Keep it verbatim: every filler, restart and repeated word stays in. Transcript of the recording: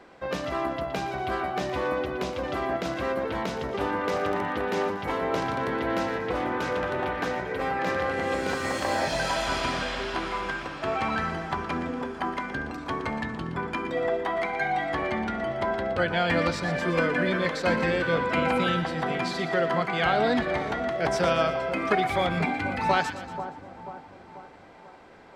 Right now you're listening to a remix I did of the theme to The Secret of Monkey Island. That's a pretty fun classic.